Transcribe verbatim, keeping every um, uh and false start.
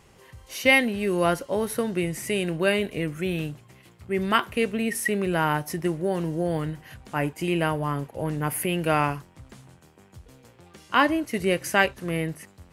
Shen Yu has also been seen wearing a ring remarkably similar to the one worn by Dilla Wang on her finger. Adding to the excitement,